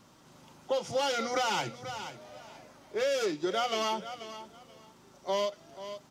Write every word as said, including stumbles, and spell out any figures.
Ko fo ayo nurai. Eh, Jodalawa. Oh